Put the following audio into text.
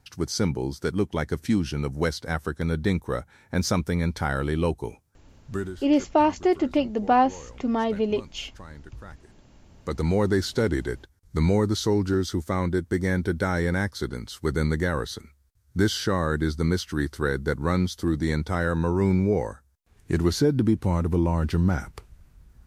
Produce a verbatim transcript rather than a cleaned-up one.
with symbols that look like a fusion of West African Adinkra and something entirely local. British it is faster to take the bus to my village. Trying to crack it. But the more they studied it, the more the soldiers who found it began to die in accidents within the garrison. This shard is the mystery thread that runs through the entire Maroon War. It was said to be part of a larger map.